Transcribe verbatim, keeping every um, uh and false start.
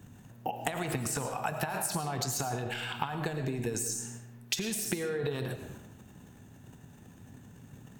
everything. So that's when I decided I'm going to be this two-spirited